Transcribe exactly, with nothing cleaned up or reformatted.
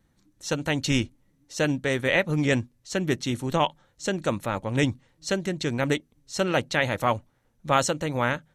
sân Thanh Trì, sân pê vê ép Hưng Yên, sân Việt Trì Phú Thọ, sân Cẩm Phả Quảng Ninh, sân Thiên Trường Nam Định, sân Lạch Tray Hải Phòng và sân Thanh Hóa